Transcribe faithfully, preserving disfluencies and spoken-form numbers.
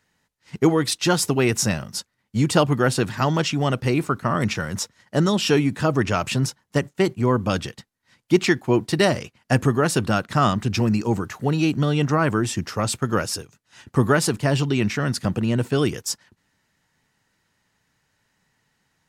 It works just the way it sounds. You tell Progressive how much you want to pay for car insurance, and they'll show you coverage options that fit your budget. Get your quote today at Progressive dot com to join the over twenty-eight million drivers who trust Progressive. Progressive Casualty Insurance Company and Affiliates.